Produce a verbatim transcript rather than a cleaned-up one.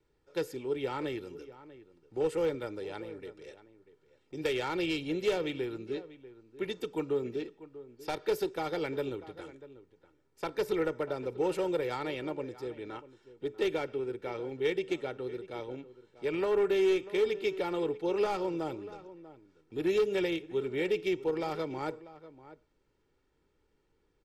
பக்கத்தில் ஒரு யானை இருந்தது. போஷோ என்ற அந்த யானையுடைய பெயர். இந்த யானையை இந்தியாவில் இருந்து பிடித்து கொண்டு வந்து சர்க்கஸுக்காக லண்டன்ல விட்டுட்டாங்க. சர்க்கஸில் விடப்பட்ட அந்த போஷோங்கிற யானை என்ன பண்ணுச்சு அப்படின்னா, வித்தை காட்டுவதற்காகவும் வேடிக்கை காட்டுவதற்காகவும் எல்லோருடைய கேளிக்கைக்கான ஒரு பொருளாகவும் தான் மிருகங்களை ஒரு வேடிக்கை பொருளாக மாற்றி